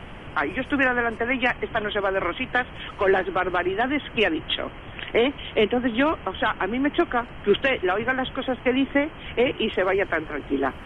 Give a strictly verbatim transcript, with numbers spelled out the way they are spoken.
Ah, yo estuviera delante de ella, esta no se va de rositas con las barbaridades que ha dicho, ¿eh? Entonces yo, o sea, a mí me choca que usted la oiga las cosas que dice, ¿eh? Y se vaya tan tranquila.